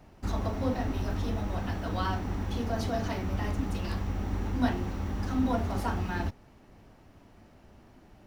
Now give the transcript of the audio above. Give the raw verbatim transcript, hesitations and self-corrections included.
เขาก็พูดแบบนี้กับพี่มาหมดนะแต่ว่าพี่ก็ช่วยใครไม่ได้จริงๆอะเหมือนข้างบนเขาสั่งมา